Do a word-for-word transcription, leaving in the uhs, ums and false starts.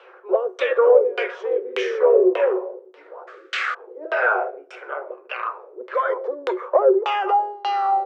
Macedonia Chevy Show. Yeah, we're going to Armada!